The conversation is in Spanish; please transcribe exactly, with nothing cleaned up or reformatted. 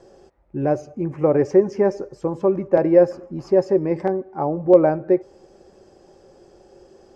Las inflorescencias son solitarias y se asemejan a un volante.